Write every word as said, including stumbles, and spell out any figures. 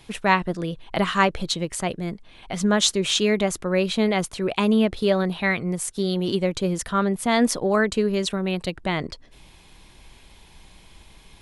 rapidly at a high pitch of excitement, as much through sheer desperation as through any appeal inherent in the scheme, either to his common sense or to his romantic bent.